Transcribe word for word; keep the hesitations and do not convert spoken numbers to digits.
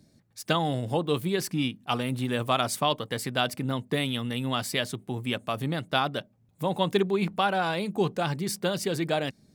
Estão rodovias que, além de levar asfalto até cidades que não tenham nenhum acesso por via pavimentada, vão contribuir para encurtar distâncias e garantir